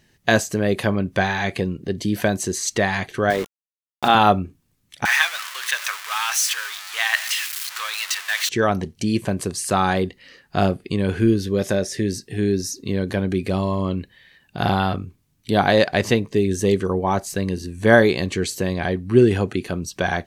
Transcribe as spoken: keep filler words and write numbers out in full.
Estime coming back, and the defense is stacked, right? Um, I haven't looked at the roster yet going into next year on the defensive side of, you know, who's with us, who's, who's, you know, going to be going. Um, yeah, I, I think the Xavier Watts thing is very interesting. I really hope he comes back.